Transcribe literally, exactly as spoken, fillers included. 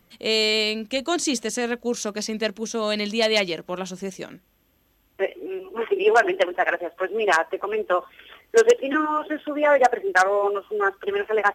¿En qué consiste ese recurso que se interpuso en el día de ayer por la asociación? Igualmente, muchas gracias. Pues mira, te comento, los vecinos en su día ya presentaron unas primeras alegaciones